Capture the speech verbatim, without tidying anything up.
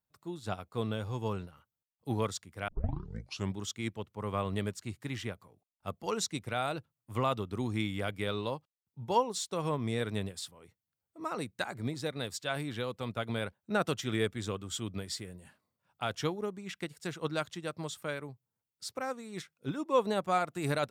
zákonného voľna. Uhorský kráľ Luxemburský podporoval nemeckých križiakov a poľský kráľ Vlado druhý. Jagiello bol z toho mierne nesvoj. Mali tak mizerné vzťahy, že o tom takmer natočili epizódu Súdnej siene. A čo urobíš, keď chceš odľahčiť atmosféru? Spravíš ľubovňa párty hrad